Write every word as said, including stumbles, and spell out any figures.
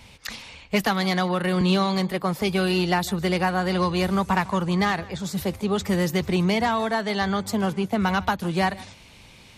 Esta mañana hubo reunión entre Concello y la subdelegada del Gobierno para coordinar esos efectivos que desde primera hora de la noche nos dicen van a patrullar